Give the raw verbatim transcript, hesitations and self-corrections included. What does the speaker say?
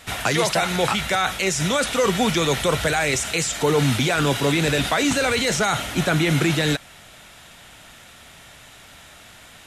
Ahí Johan está. Mojica es nuestro orgullo, doctor Peláez. Es colombiano, proviene del país de la belleza y también brilla en la